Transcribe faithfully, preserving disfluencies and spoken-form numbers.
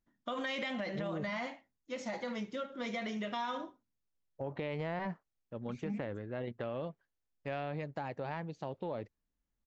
Hôm nay đang rảnh rỗi Ừ, nè, chia sẻ cho mình chút về gia đình được không? ok nhá. Tớ muốn chia sẻ về gia đình tớ. Ờ, hiện tại tớ hai mươi sáu tuổi